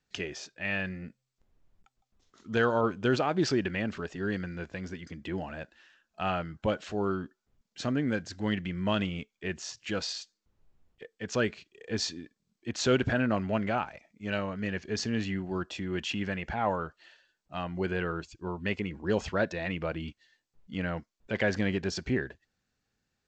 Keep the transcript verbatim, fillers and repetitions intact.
case. And there are there's obviously a demand for Ethereum and the things that you can do on it. Um, but for something that's going to be money, it's just it's like it's it's so dependent on one guy. You know, I mean, if as soon as you were to achieve any power um, with it, or or make any real threat to anybody, you know, that guy's going to get disappeared.